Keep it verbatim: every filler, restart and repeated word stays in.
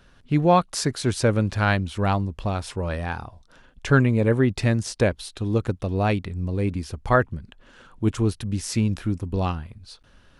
He walked six or seven times round the Place Royale, turning at every ten steps to look at the light in Milady's apartment, which was to be seen through the blinds.